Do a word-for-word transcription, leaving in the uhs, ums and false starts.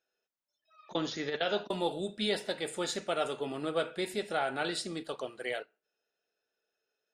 Considerado como guppy hasta que fue separado como nueva especie tras análisis mitocondrial.